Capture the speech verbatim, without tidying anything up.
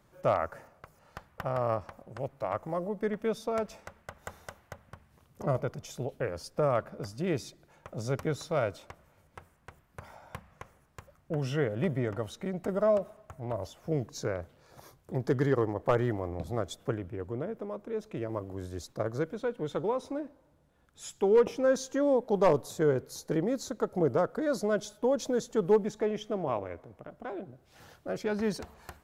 Так, а, вот так могу переписать. Вот это число s. Так, здесь записать уже лебеговский интеграл. У нас функция интегрируема по Риману, значит, по Лебегу на этом отрезке. Я могу здесь так записать. Вы согласны? С точностью, куда вот все это стремится, как мы, да, к s, значит, с точностью до бесконечно мало. Это правильно? Значит, я здесь